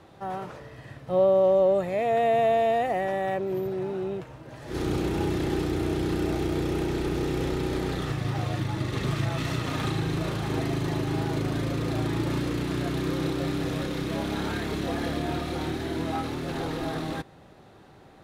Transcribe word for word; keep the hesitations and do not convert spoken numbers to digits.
Oh, him.